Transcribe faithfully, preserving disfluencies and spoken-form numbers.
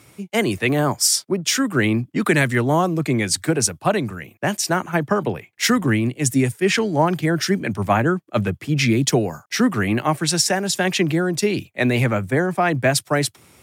anything else. With TruGreen, you can have your lawn looking as good as a putting green. That's not hyperbole. TruGreen is the official lawn care treatment provider of the P G A Tour. TruGreen offers a satisfaction guarantee, and they have a verified best price